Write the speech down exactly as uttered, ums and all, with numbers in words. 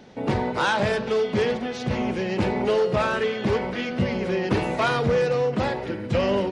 I had no business leaving, and nobody would be grieving if I went on back to Dog.